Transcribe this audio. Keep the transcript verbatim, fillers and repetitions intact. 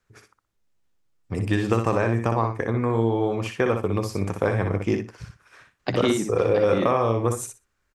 الجيش ده طالع لي طبعا كأنه مشكلة في النص، انت فاهم اكيد. بس اكيد اه, اكيد. آه بس